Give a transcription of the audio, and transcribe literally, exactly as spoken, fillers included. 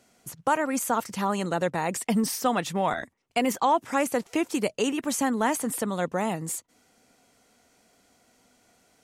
buttery soft Italian leather bags, and so much more. And is all priced at fifty to eighty percent less than similar brands.